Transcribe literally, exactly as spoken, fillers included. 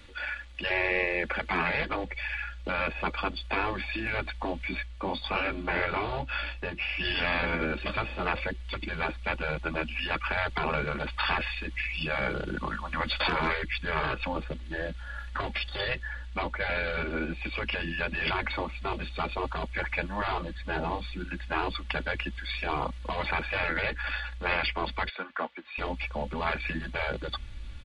bien préparé. Donc, euh, ça prend du temps aussi là, qu'on puisse construire une maison. Et puis, euh, c'est ça, ça affecte tous les aspects de, de notre vie après, par le, le stress et puis euh, au, au niveau du travail, et puis des relations, ça devient compliqué. Donc, euh, c'est sûr qu'il y a des gens qui sont aussi dans des situations encore pires que nous là, en itinérance. L'itinérance au Québec est aussi en hausse assez élevée. Mais je pense pas que c'est une compétition puis qu'on doit essayer de, de